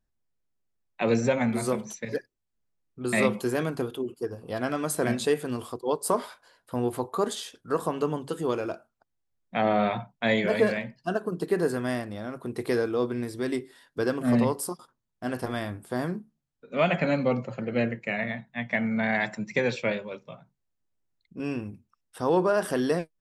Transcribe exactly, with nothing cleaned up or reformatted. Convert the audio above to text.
او الزمن مثلا بالظبط. السابق. اي. بالظبط زي ما انت بتقول كده، يعني انا مثلا اه. شايف ان الخطوات صح، فما بفكرش الرقم ده منطقي ولا لا. آه، انا ايوه ايوه ك... ايوه. انا كنت كده زمان، يعني انا كنت كده اللي هو بالنسبه لي ما دام أي. الخطوات صح انا تمام فاهم. وانا كمان برضه خلي بالك، يعني كان كنت كده شويه برضه. امم فهو بقى خلاني